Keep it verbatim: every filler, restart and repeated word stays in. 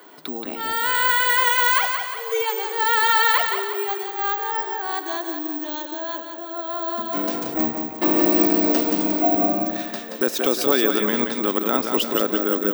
deset časova i jedan minut. Dobar dan, slušajte Radio Beograd